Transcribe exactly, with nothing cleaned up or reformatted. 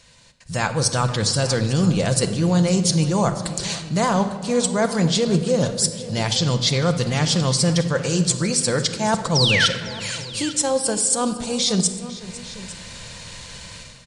That was Doctor Cesar Nunez at U N H New York. Now, here's Reverend Jimmy Gibbs, National Chair of the National Center for AIDS Research C A B Coalition. He tells us some patients